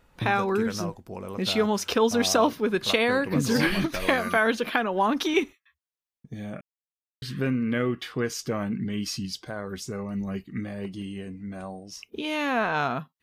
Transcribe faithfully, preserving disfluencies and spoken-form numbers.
powers. And she almost kills herself with a chair because her powers are kind of wonky. Yeah. There's been no twist on Macy's powers, though, unlike Maggie and Mel's. Yeah.